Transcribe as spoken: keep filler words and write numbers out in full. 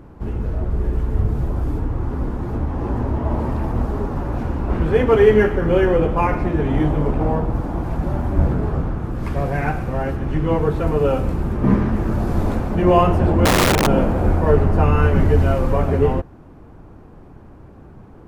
Is anybody in here familiar with epoxies? Have you used them before? About half? All right. Did you go over some of the nuances with them in the, as far as the time and getting out of the bucket?